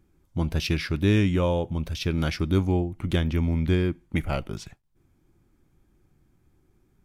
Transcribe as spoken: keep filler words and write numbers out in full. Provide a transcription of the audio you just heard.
منتشر شده یا منتشر نشده و تو گنج مونده میپردازه.